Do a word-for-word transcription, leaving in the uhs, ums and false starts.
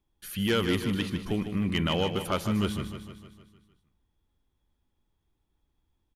vier wesentlichen Punkten genauer befassen müssen.